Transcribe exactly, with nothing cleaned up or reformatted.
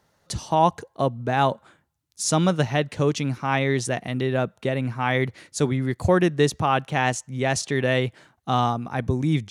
talk about some of the head coaching hires that ended up getting hired. So we recorded this podcast yesterday. Um, I believe